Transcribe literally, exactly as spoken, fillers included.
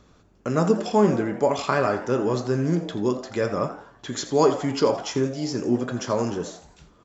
Another point the report highlighted was the need to work together to exploit future opportunities and overcome challenges.